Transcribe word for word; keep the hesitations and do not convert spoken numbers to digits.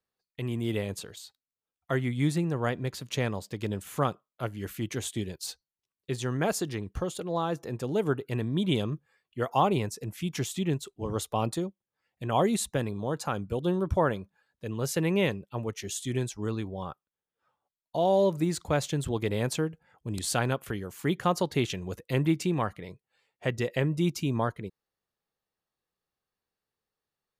and you need answers. Are you using the right mix of channels to get in front of your future students? Is your messaging personalized and delivered in a medium your audience and future students will respond to? And are you spending more time building reporting than listening in on what your students really want? All of these questions will get answered when you sign up for your free consultation with M D T Marketing. Head to M D T Marketing.